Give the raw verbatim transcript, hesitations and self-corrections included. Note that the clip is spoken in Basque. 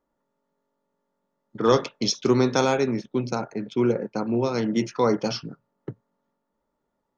Rock instrumentalaren hizkuntza, entzule eta muga gainditzeko gaitasuna.